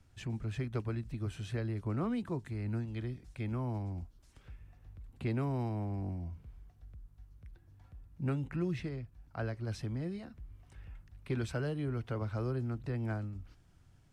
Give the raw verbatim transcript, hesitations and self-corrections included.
Es un proyecto político, social y económico que no ingre, que no que no no incluye a la clase media, que los salarios de los trabajadores no tengan